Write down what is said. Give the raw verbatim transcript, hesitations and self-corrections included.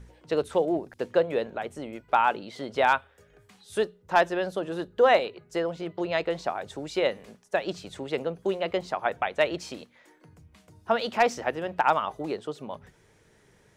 这个错误的根源来自于巴黎世家。所以他在这边说，就是对这些东西不应该跟小孩出现在一起出现，跟不应该跟小孩摆在一起。他们一开始还这边打马虎眼，说什么